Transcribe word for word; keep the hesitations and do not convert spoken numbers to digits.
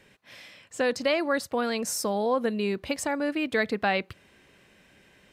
So today we're spoiling Soul, the new Pixar movie directed by